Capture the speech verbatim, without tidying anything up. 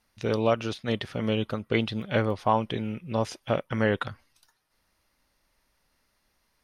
The largest Native American painting ever found in North America.